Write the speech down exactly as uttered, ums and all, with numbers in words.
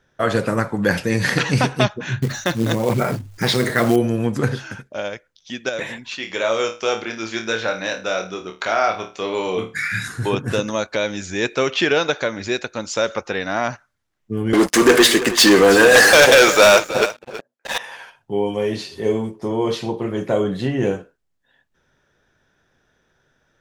Ah, já tá na coberta, hein? Enrolado, achando que acabou o mundo. Aqui dá vinte graus, eu tô abrindo os vidros da janela, da- do, do carro, tô botando uma camiseta, ou tirando a camiseta quando sai pra treinar. Tudo é perspectiva, né? Exato. Pô, mas eu tô, acho que vou aproveitar o dia.